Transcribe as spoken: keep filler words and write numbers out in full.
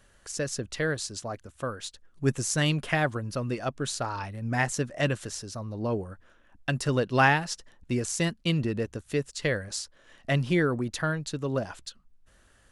successive terraces like the first, with the same caverns on the upper side and massive edifices on the lower, until at last the ascent ended at the fifth terrace, and here we turned to the left.